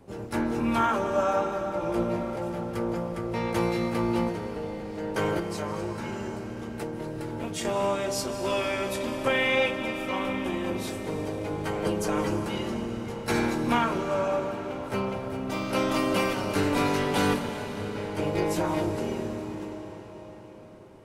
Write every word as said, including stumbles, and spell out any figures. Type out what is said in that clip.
My love, it's on you. No choice of words can break me from this fool. It's on you, my love. It's on you.